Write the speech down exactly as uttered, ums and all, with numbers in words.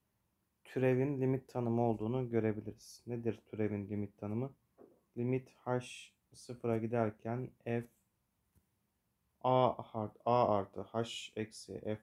türevin limit tanımı olduğunu görebiliriz. Nedir türevin limit tanımı? Limit h sıfıra giderken f a, a artı h eksi f